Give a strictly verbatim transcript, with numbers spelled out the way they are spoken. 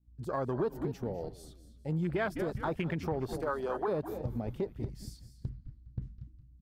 are the width controls. And you guessed it, I can control the stereo width of my kit piece.